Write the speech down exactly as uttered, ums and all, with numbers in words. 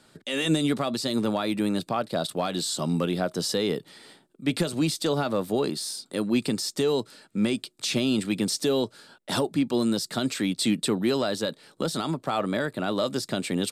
And, and then you're probably saying, then why are you doing this podcast? Why does somebody have to say it? Because we still have a voice and we can still make change. We can still help people in this country to to realize that, listen, I'm a proud American. I love this country and it's